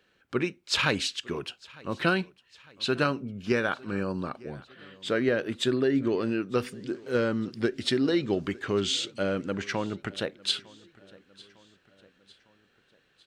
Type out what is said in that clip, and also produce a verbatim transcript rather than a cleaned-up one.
but it tastes good, okay? So don't get at me on that one. So yeah, it's illegal, and the, um, the, it's illegal because um, they was trying to protect